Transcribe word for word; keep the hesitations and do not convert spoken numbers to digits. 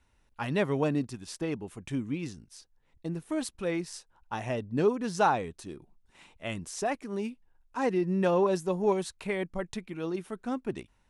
I never went into the stable for two reasons. In the first place, I had no desire to, and secondly, I didn't know as the horse cared particularly for company.